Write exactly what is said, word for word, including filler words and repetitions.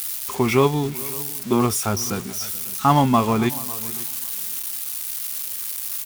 کجا بود؟ درست حدس زدید، همان مقاله